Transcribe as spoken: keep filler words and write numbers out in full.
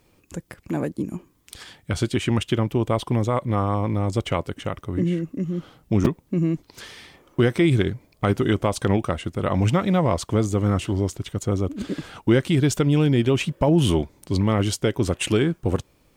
tak nevadí, no. Já se těším, až ti dám tu otázku na, za, na, na začátek, Šárko, víš? Mm-hmm. Můžu? Mm-hmm. U jaké hry, a je to i otázka na Lukáše teda, a možná i na vás, quest zavináč losas tečka cé zet, u jaké hry jste měli nejdelší pauzu? To znamená, že jste jako začali, povrt,